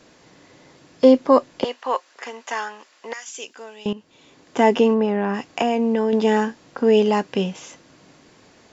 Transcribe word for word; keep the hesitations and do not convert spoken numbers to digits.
Epok-epok kentang, nasi goreng, daging merah and Nyonya kuih lapis.